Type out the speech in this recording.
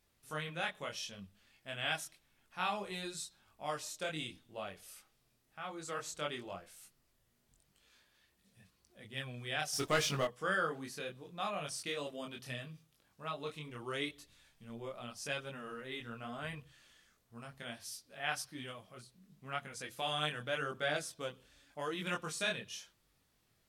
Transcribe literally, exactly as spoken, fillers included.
frame that question and ask, how is our study life? How is our study life? Again, when we asked the question about prayer, we said, well, not on a scale of one to ten. We're not looking to rate, you know, on a seven or eight or nine. We're not going to ask, you know, we're not going to say fine or better or best, but or even a percentage.